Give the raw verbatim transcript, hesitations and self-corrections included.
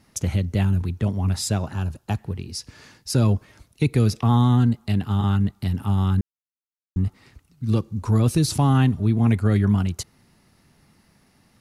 to head down, and we don't want to sell out of equities. So it goes on and on and on. Look, growth is fine. We want to grow your money too.